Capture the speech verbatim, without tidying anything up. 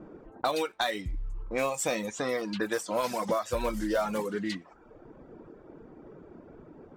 I want, I, you know what I'm saying? Saying that this one more box, I want to do y'all know what it is.